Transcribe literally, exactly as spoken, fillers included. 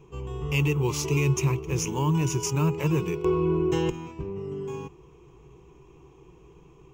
And it will stay intact as long as it's not edited.